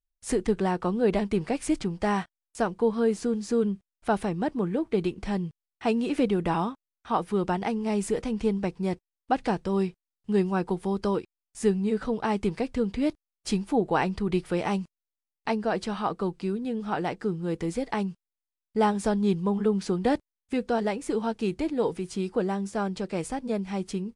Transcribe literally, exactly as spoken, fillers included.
Sự thực là có người đang tìm cách giết chúng ta. Giọng cô hơi run run và phải mất một lúc để định thần. Hãy nghĩ về điều đó, họ vừa bán anh ngay giữa thanh thiên bạch nhật, bắt cả tôi, người ngoài cuộc vô tội, dường như không ai tìm cách thương thuyết, chính phủ của anh thù địch với anh. Anh gọi cho họ cầu cứu nhưng họ lại cử người tới giết anh. Lang John nhìn mông lung xuống đất. Việc tòa lãnh sự Hoa Kỳ tiết lộ vị trí của Lang John cho kẻ sát nhân hay chính